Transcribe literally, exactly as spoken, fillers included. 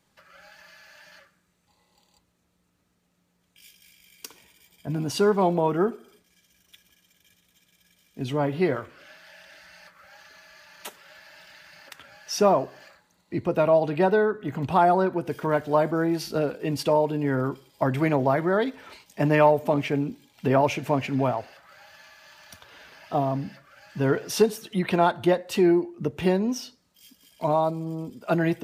And then the servo motor is right here. So you put that all together, you compile it with the correct libraries uh, installed in your Arduino library, and they all function, they all should function well. Um, there, since you cannot get to the pins on underneath